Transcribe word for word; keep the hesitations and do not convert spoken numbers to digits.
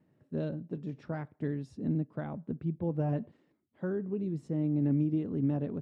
the, the detractors in the crowd, the people that heard what he was saying and immediately met it with